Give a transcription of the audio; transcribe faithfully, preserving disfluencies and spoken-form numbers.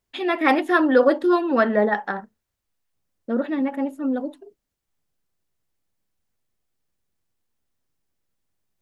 هناك هنفهم لغتهم ولا لأ؟ لو رحنا هناك هنفهم لغتهم.